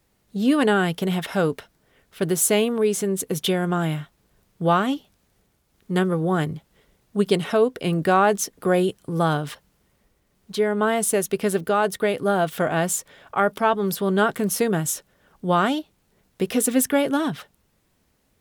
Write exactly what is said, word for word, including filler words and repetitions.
You and I can have hope for the same reasons as Jeremiah. Why? Number one, we can hope in God's great love. Jeremiah says because of God's great love for us, our problems will not consume us. Why? Because of His great love.